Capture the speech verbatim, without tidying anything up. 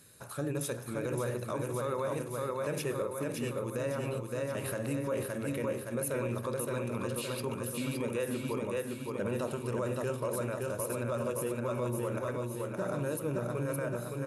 هتخلي نفسك في مجال واحد او في فرع واحد، ده مش هيبقى ده مش هيبقى وده يعني هيخليك هيخليك مثلا لا قدر الله انت ما لقيتش شغل في مجال للبرمجه، طب انت هتفضل وقت كده خلاص انا هستنى بقى لغايه ما يجي ولا حاجه؟ لا انا لازم اكون انا